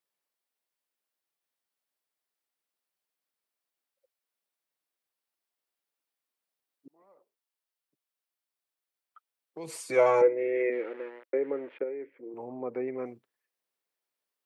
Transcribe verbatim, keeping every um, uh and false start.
بُص، يعني أنا دايمًا شايف إن هم دايمًا